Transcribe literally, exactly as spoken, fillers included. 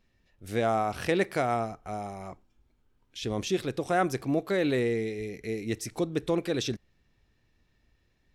והחלק ה... ה... שממשיך לתוך הים זה כמו כאלה יציקות בטון כאלה של